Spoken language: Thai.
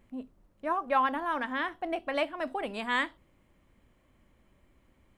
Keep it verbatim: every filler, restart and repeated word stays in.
นี่ยอกย้อนนะเรานะฮะเป็นเด็กเป็นเล็กทำไมพูดอย่างนี้ฮะ